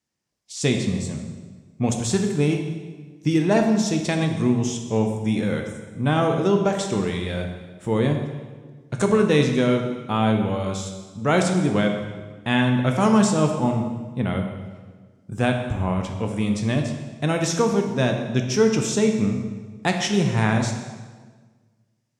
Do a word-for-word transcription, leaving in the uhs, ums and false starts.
Satanism. More specifically, the eleven satanic rules of the earth. Now, a little backstory uh, for you. A couple of days ago, I was browsing the web and I found myself on, you know, that part of the internet, and I discovered that the Church of Satan actually has